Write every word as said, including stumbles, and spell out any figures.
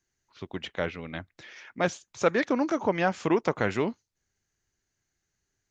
suco de caju, né? Mas sabia que eu nunca comi a fruta, o caju?